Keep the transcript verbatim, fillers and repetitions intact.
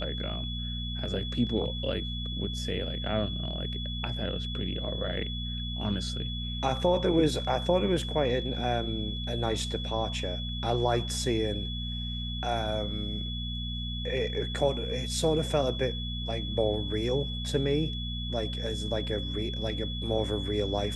like um as like people like would say, like I don't know, like I thought it was pretty all right, honestly. I thought it was I thought it was quite an, um, a nice departure. I liked seeing um, it, it, called, it sort of felt a bit like more real to me, like as like a re, like a more of a real life